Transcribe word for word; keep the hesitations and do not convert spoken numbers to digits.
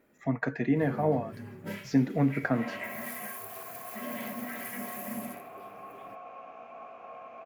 von Katharine Howard sind unbekannt.